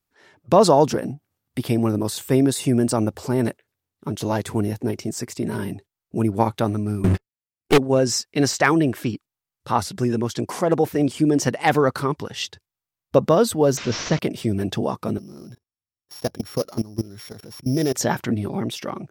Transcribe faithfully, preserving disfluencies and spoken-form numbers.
Buzz Aldrin became one of the most famous humans on the planet on July twentieth, nineteen sixty-nine, when he walked on the moon. It was an astounding feat, possibly the most incredible thing humans had ever accomplished. But Buzz was the second human to walk on the moon, stepping foot on the lunar surface minutes after Neil Armstrong.